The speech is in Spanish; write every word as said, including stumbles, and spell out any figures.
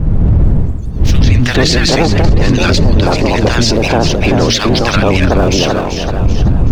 Sus intereses en las motocicletas y los australianos.